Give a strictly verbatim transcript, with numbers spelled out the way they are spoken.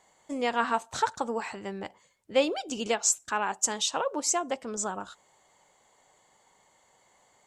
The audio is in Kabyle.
Nniɣ aha txaqeḍ weḥd-m, daymi i d-gliɣ s tqerɛet-a n ccrab, usiɣ-d ad kem-ẓreɣ.